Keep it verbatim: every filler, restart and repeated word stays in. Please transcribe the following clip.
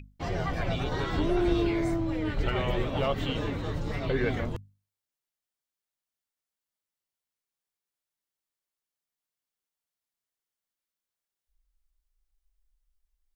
这个腰体很远的。